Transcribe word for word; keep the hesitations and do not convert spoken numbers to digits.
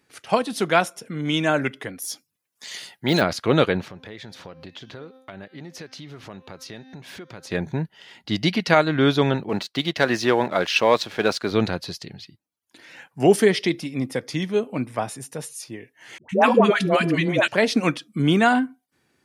Heute zu Gast Mina Lütkens. Mina ist Gründerin von Patients for Digital, einer Initiative von Patienten für Patienten, die digitale Lösungen und Digitalisierung als Chance für das Gesundheitssystem sieht. Wofür steht die Initiative und was ist das Ziel? Darüber möchten wir heute mit Mina sprechen. Und Mina,